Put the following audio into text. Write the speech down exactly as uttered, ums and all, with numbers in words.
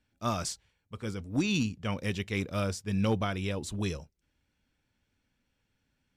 us, because if we don't educate us, then nobody else will.